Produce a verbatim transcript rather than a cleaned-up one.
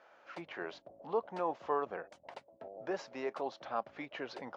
Features: look no further. This vehicle's top features include